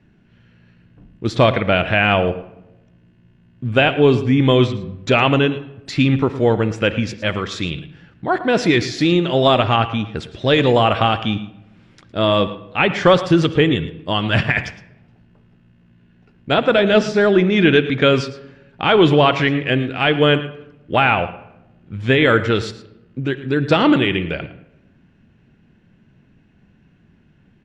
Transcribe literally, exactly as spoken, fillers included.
was talking about how that was the most dominant team performance that he's ever seen. Mark Messier has seen a lot of hockey, has played a lot of hockey. Uh, I trust his opinion on that. Not that I necessarily needed it, because I was watching and I went, wow, they are just, they're, they're dominating them.